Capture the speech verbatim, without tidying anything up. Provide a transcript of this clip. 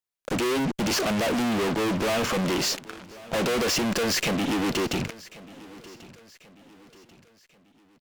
Again, it is unlikely you will go blind from this, although the symptoms can be irritating.